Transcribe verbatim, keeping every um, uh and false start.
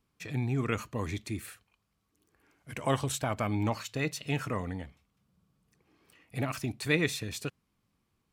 en nieuwrig positief. Het orgel staat dan nog steeds in Groningen. In achttien tweeënzestig